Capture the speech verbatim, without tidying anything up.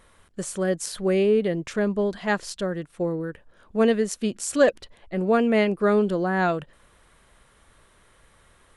The sled swayed and trembled, half-started forward. One of his feet slipped, and one man groaned aloud.